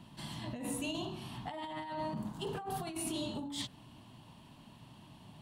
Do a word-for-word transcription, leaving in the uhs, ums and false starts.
assim, um, e pronto, foi assim o que